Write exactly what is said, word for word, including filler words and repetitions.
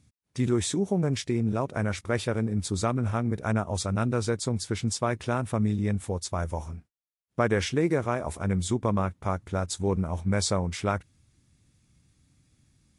Die Durchsuchungen stehen laut einer Sprecherin im Zusammenhang mit einer Auseinandersetzung zwischen zwei Clanfamilien vor zwei Wochen. Bei der Schlägerei auf einem Supermarktparkplatz wurden auch Messer und Schlag